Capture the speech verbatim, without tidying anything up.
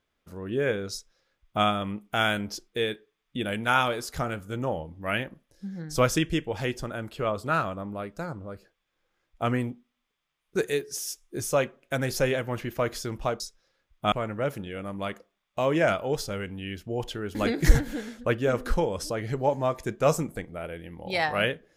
several years. Um, and it, you know, now it's kind of the norm, right? Mm-hmm. So I see people hate on M Q Ls now, and I'm like, damn, like, I mean, it's it's like, and they say everyone should be focusing on pipes, uh, finding revenue, and I'm like, oh yeah, also in news, water is like, like yeah, of course, like what marketer doesn't think that anymore, yeah. right?